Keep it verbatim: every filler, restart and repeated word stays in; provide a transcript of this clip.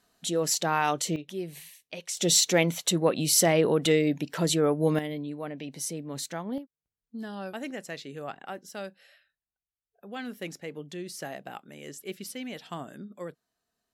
your style to give extra strength to what you say or do because you're a woman and you want to be perceived more strongly? No, I think that's actually who I, I – so one of the things people do say about me is if you see me at home or